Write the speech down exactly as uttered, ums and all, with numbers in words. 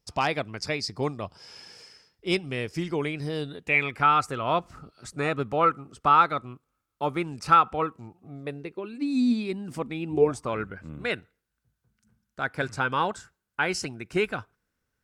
spiker den med tre sekunder. Ind med field goal enheden. Daniel Carr stiller op, snappet bolden, sparker den, og vinden tager bolden. Men det går lige inden for den ene målstolpe. Mm. Men der er kaldt timeout. Icing the kicker.